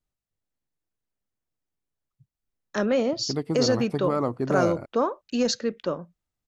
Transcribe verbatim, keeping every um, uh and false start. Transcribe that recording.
A més, كده كده és أنا محتاج editor, بقى لو كده traductor i escriptor.